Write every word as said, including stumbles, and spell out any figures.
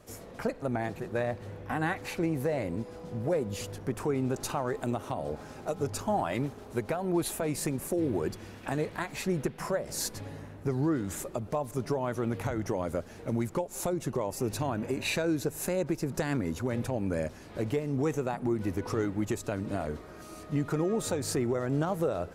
clip the mantlet there, and actually then wedged between the turret and the hull. At the time, the gun was facing forward, and it actually depressed the roof above the driver and the co-driver, and we've got photographs at the time. It shows a fair bit of damage went on there. Again, whether that wounded the crew, we just don't know. You can also see where another